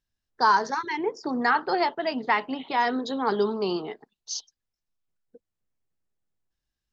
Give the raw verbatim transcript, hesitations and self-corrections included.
काजा मैंने सुना तो है पर एग्जैक्टली exactly क्या है मुझे मालूम नहीं है।